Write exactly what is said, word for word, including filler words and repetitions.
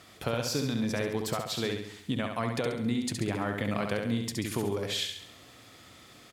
person and is able to actually, you know, I don't need to be arrogant, I don't need to be foolish.